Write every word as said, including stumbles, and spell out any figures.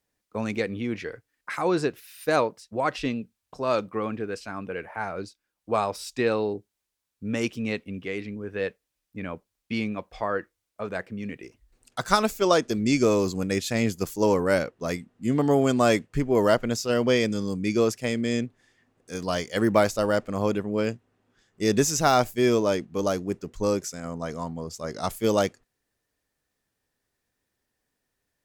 only getting huger. How has it felt watching Plug grow into the sound that it has while still making it, engaging with it, you know, being a part of that community? I kind of feel like the Migos when they changed the flow of rap. Like, you remember when like people were rapping a certain way and then the Migos came in and like everybody started rapping a whole different way? Yeah, this is how I feel like, but like with the Plug sound, like almost like I feel like